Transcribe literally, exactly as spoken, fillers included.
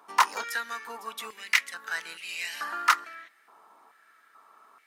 Yotama kukujua nitapalilia.